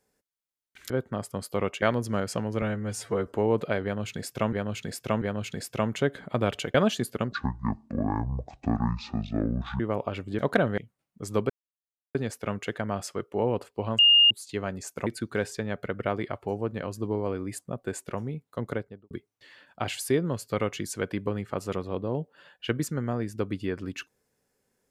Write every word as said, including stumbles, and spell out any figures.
V devätnástom storočí Vianoc majú samozrejme svoj pôvod aj Vianočný strom, Vianočný strom, Vianočný stromček a darček. Vianočný stromček je pojem, ktorý sa zaužíval až v deň. Okrem vie, zdobenie stromčeka má svoj pôvod v pohanskom uctievaní stromov. Kresťania prebrali a pôvodne ozdobovali listnaté stromy, konkrétne duby. Až v siedmom storočí svätý Bonifác rozhodol, že by sme mali zdobiť jedličku.